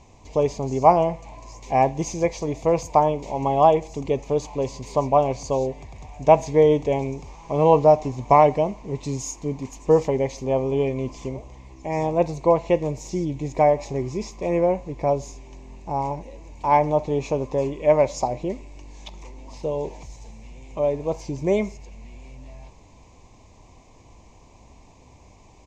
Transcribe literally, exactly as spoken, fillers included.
place on the banner. And this is actually first time on my life to get first place in some banners, so that's great. And on all of that is Bargan, which is, dude, it's perfect actually. I really need him. And let's just go ahead and see if this guy actually exists anywhere, because uh, I'm not really sure that I ever saw him. So, alright, what's his name?